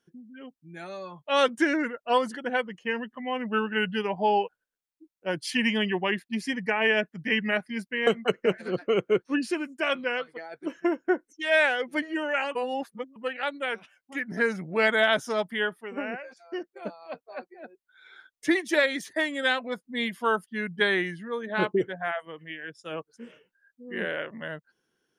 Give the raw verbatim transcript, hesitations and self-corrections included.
No. Oh, dude, I was gonna have the camera come on, and we were gonna do the whole uh, cheating on your wife. You see the guy at the Dave Matthews Band? We should have done that. Oh, yeah, but you're out of like I'm not getting his wet ass up here for that. No, no, it's all good. T J's hanging out with me for a few days. Really happy to have him here. So, yeah, man.